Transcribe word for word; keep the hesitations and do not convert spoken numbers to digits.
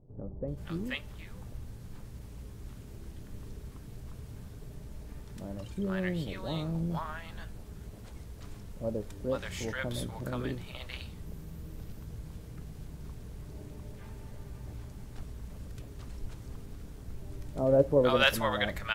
No, thank you. No, thank you. Minor healing, Minor healing wine. wine. Other strips, Other strips will come in, will come in handy. Oh, that's where we're oh, gonna that's come where we're out. gonna come out.